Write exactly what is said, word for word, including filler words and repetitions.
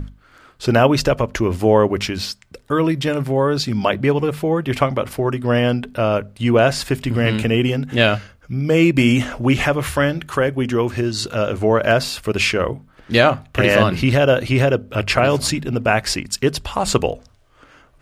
So now we step up to a Vora, which is early gen of Voras you might be able to afford. You're talking about forty grand uh, U S, fifty grand mm-hmm. Canadian. Yeah. Maybe. We have a friend, Craig, we drove his uh, Evora S for the show. Yeah, pretty and fun. He had a he had a, a child seat in the back seats. It's possible